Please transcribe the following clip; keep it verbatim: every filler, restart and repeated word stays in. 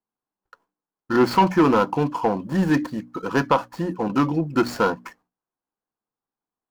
Le championnat comprend dix équipes réparties en deux groupes de cinq.